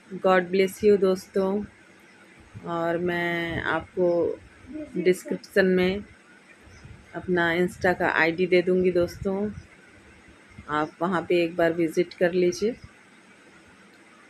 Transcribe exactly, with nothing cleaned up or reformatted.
God bless you दोस्तों। और मैं आपको डिस्क्रिप्शन में अपना इंस्टा का आईडी दे दूँगी दोस्तों, आप वहाँ पे एक बार विज़िट कर लीजिए।